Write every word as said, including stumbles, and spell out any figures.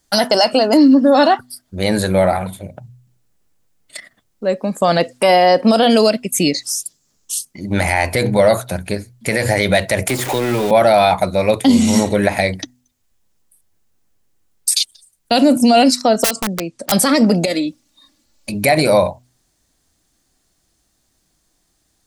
لك الأكل ده من ورا. بينزل ورا على طول. الله يكون في عونك، آه، اتمرن لور كتير. ما هتكبر اكتر كده كده هيبقى التركيز كله ورا عضلات ودهون وكل حاجه. خلاص ما تتمرنش خالص، اقعد في البيت، انصحك بالجري. الجري اه.